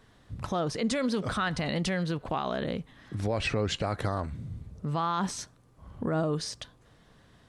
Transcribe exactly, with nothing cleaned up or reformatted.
close in terms of content, in terms of quality. voss roast dot com. voss roast